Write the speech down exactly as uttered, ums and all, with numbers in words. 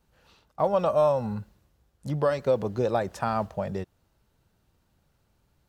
I want to, um, you bring up a good like time point that